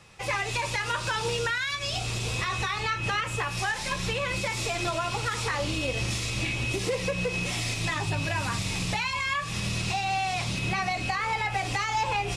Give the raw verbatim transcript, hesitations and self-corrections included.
Ahorita estamos con mi mami acá en la casa porque fíjense que no vamos a salir. Nada, son bromas. Pero eh, la verdad de la verdad es